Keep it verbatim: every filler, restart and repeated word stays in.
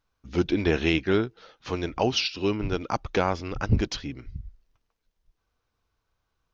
wird in der Regel von den ausströmenden Abgasen angetrieben.